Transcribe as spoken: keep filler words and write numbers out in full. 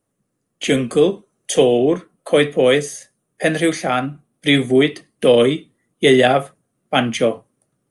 Jyngl, töwr, coed poeth, pen rhyw llan, briwfwyd, doi, ieuaf, banjo.